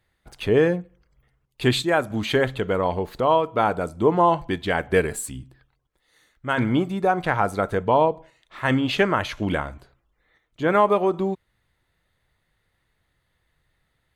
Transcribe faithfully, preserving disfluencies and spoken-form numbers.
که کشتی از بوشهر که به راه افتاد بعد از دو ماه به جده رسید. من می دیدم که حضرت باب همیشه مشغولند. جناب قدوس